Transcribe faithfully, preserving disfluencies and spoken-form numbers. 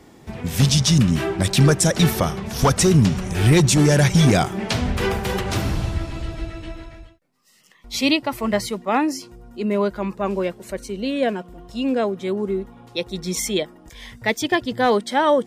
vijijini na kimataifa. Fuateni Radio ya Rahia. Shirika Fondation Panzi imeweka mpango ya kufuatilia na kukinga ujeuri ya kijinsia. Katika kikao chao